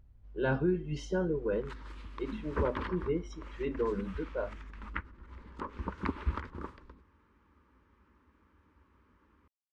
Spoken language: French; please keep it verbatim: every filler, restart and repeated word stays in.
La rue Lucien-Leuwen est une voie privée située dans le de Paris.